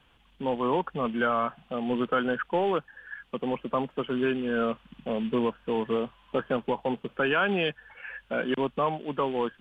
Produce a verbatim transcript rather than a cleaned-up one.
новые окна для музыкальной школы, потому что там, к сожалению, было все уже в совсем плохом состоянии. И вот нам удалось